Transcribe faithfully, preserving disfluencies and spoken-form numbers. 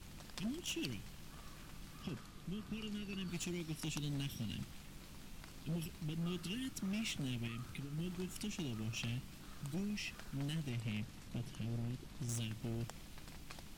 اما چرا؟ خب ما کار نداریم که چرا گفته شده نخوانم، اما به ندرت میشنویم که به ما گفته شده باشه گوش ندهیم به تورات، زبور